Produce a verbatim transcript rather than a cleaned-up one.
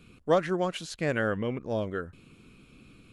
Roger watched the scanner a moment longer.